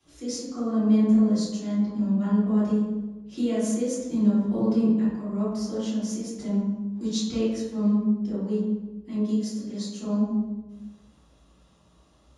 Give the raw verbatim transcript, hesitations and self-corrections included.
physical and mental strength in one body, he assists in upholding a corrupt social system which takes from the weak and gives to the strong.